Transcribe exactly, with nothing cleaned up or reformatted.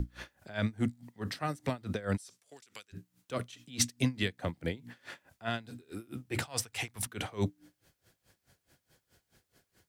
um, who were transplanted there and supported by the Dutch East India Company. And because the Cape of Good Hope